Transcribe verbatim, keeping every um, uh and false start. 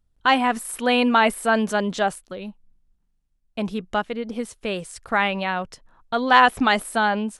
I have slain my sons unjustly. And he buffeted his face, crying out, Alas, my sons!